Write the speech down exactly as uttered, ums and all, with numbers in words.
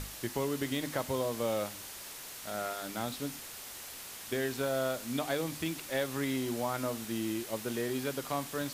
Before we begin, a couple of uh, uh, announcements. There's a no. I don't think every one of the of the ladies at the conference